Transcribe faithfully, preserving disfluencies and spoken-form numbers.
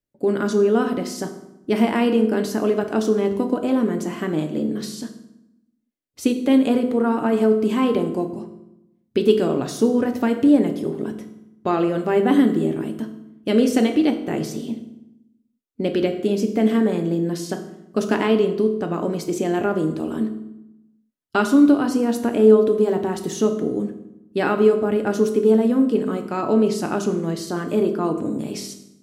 kun asui Lahdessa ja he äidin kanssa olivat asuneet koko elämänsä Hämeenlinnassa. Sitten eripuraa aiheutti häiden koko. Pitikö olla suuret vai pienet juhlat, paljon vai vähän vieraita, ja missä ne pidettäisiin? Ne pidettiin sitten Hämeenlinnassa, koska äidin tuttava omisti siellä ravintolan. Asuntoasiasta ei oltu vielä päästy sopuun, ja aviopari asusti vielä jonkin aikaa omissa asunnoissaan eri kaupungeissa.